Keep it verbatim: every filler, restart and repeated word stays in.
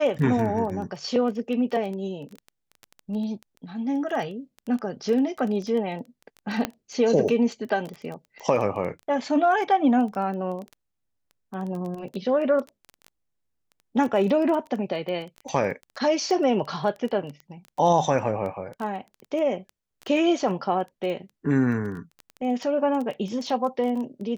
うんうんもうなんか塩漬けみたいに、に何年ぐらいなんかじゅうねんかにじゅうねん塩漬けにしてたんですよ。はいはいはい。だからその間になんかあの、あの、いろいろ、なんかいろいろあったみたいで、はい。会社名も変わってたんですね。ああ、はいはいはいはい。はい。で、経営者も変わって、うん。で、それがなんか伊豆シャボテンリ